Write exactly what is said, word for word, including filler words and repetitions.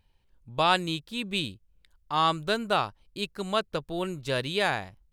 वानिकी बी आमदन दा इक म्हत्तवपूर्ण जरिया ऐ।